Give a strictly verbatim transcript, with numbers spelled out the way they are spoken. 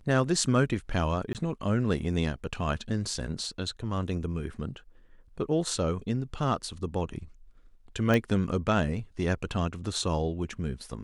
Now, this motive power is not only in the appetite and sense as commanding the movement, but also in the parts of the body, to make them obey the appetite of the soul which moves them.